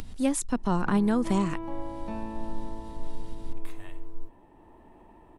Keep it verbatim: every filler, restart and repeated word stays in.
Yes, Papa, I know that.